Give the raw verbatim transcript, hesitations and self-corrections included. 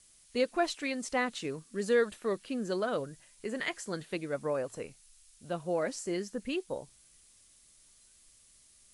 The equestrian statue, reserved for kings alone, is an excellent figure of royalty. The horse is the people.